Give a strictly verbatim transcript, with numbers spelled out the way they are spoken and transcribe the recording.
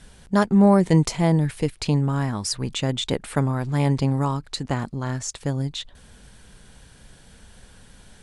Not more than ten or fifteen miles, we judged it from our landing rock to that last village.